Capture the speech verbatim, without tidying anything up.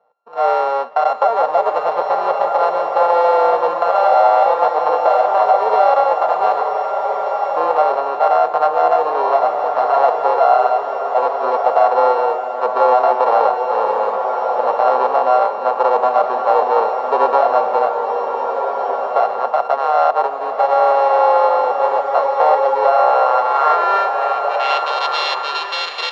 Eh, para todos, ¿no? Porque se ha suspendido ese entrenamiento del Málaga en la Comunitaria, la vida esta mañana. Sí, la Comunitaria esta mañana y bueno, empezamos a la espera a ver si esta tarde se puede ganar, pero vaya, eh, como estáis viendo, no, no creo que tenga pinta de que, de que puedan entrenar. Bueno, nos pasamos por un día de, de descanso del día